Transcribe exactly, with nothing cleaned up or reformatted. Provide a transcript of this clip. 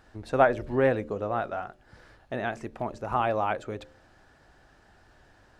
So that is really good, I like that. And it actually points the highlights where to